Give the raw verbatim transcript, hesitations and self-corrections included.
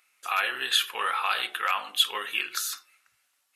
Irish for high grounds or hills.